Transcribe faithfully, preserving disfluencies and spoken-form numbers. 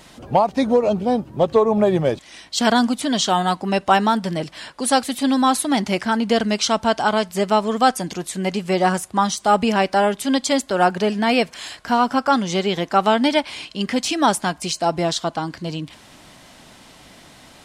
Մարդիկ որ ընկնեն մտորումների մեջ։ Ժառանգությունը շարունակում է պայման դնել։ Կուսակցությունում ասում են, թե քանի դեռ մեկ շաբաթ առաջ ձևավորված ընտրությունների վերահսկման շտաբի հայտարարությունը չեն ստորագրել նաև քաղաքական ուժերի ղեկավարները, ինքը չի մասնակցի շտաբի աշխատանքներին։